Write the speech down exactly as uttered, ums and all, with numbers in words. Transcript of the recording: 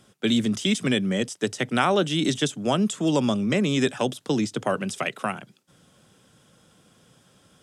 But even Teachman admits that technology is just one tool among many that helps police departments fight crime.